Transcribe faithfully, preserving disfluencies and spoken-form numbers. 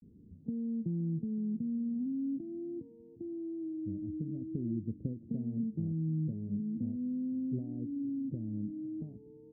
Yeah, I think that's all with the perk down, up, down, up, slide, down, up,